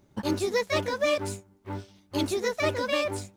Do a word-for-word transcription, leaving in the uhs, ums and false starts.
Into the thick of it. Into the thick of it.